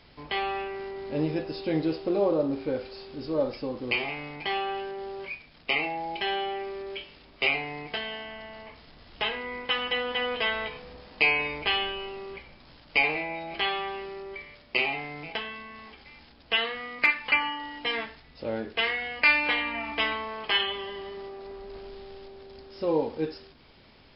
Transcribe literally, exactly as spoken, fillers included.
And you hit the string just below it on the fifth as well, so good. Sorry. So it's